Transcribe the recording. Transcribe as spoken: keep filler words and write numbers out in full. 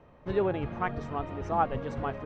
They don't do any practice runs on the side, they're just my